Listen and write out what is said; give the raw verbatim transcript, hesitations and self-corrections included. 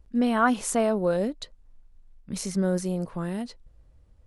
"May I say a word?" Missus Mosey inquired.